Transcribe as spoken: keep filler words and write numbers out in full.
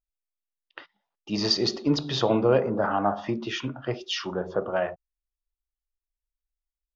Dieses ist insbesondere in der hanafitischen Rechtsschule verbreitet.